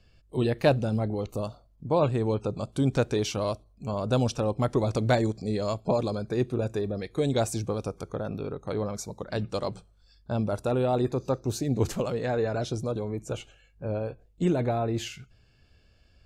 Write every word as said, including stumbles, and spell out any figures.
ugye kedden megvolt a balhé, volt a tüntetés, a, a demonstrálók megpróbáltak bejutni a parlament épületébe, még könyvgázt is bevetettek a rendőrök, ha jól emlékszem, akkor egy darab embert előállítottak, plusz indult valami eljárás, ez nagyon vicces, illegális